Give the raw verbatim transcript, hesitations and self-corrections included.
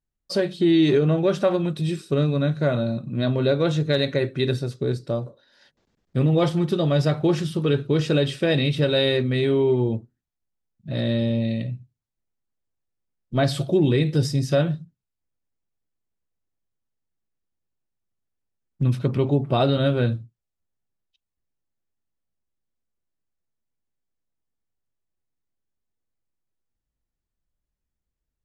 Só que eu não gostava muito de frango, né, cara? Minha mulher gosta de galinha caipira, essas coisas e tal. Eu não gosto muito não, mas a coxa e sobrecoxa, ela é diferente, ela é meio é, mais suculenta, assim, sabe? Não fica preocupado, né, velho?